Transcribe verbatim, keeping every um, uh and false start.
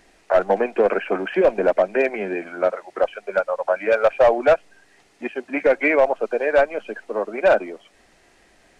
al momento de resolución de la pandemia y de la recuperación de la normalidad en las aulas, y eso implica que vamos a tener años extraordinarios.